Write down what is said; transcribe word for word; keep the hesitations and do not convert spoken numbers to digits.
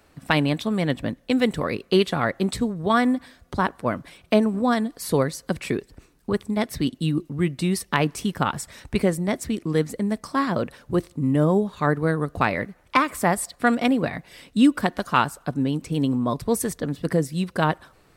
financial management, inventory, H R into one platform and one source of truth. With NetSuite, you reduce I T costs because NetSuite lives in the cloud with no hardware required, accessed from anywhere. You cut the cost of maintaining multiple systems because you've got